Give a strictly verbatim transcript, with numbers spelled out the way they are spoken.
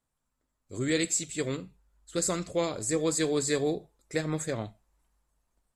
Rue Alexis Piron, soixante-trois, zéro zéro zéro Clermont-Ferrand